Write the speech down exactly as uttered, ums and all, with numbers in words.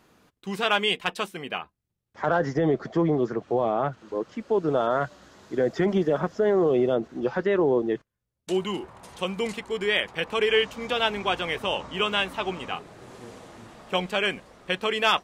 두 사람이 다쳤습니다. 발화 지점이 그쪽인 것으로 보아 뭐 킥보드나 이런 전기적 합성으로 인한 화재로 이제 모두 전동 킥보드에 배터리를 충전하는 과정에서 일어난 사고입니다. 경찰은 배터리나